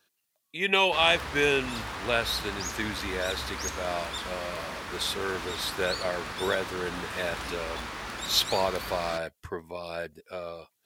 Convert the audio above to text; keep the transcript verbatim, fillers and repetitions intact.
You know, I've been less than enthusiastic about, uh, the service that our brethren at, um, Spotify provide, uh